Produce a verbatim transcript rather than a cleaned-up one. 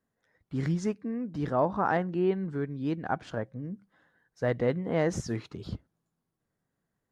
Die Risiken, die Raucher eingehen, würden jeden abschrecken, sei denn er ist süchtig.